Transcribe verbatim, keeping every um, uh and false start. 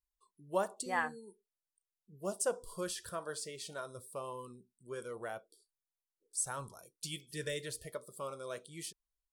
What do yeah. you, what's a push conversation on the phone with a rep sound like? Do you, do they just pick up the phone and they're like, you should